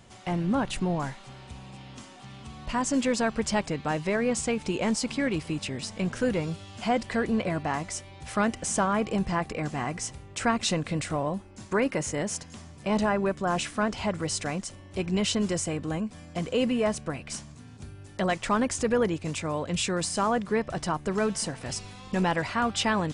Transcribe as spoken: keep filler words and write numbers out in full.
and much more. Passengers are protected by various safety and security features, including head curtain airbags, front side impact airbags, traction control, brake assist, anti-whiplash front head restraints, ignition disabling, and A B S brakes. Electronic stability control ensures solid grip atop the road surface, no matter how challenging